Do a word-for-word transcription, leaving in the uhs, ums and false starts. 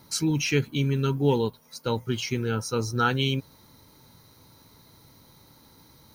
случаях именно голод стал причиной осознания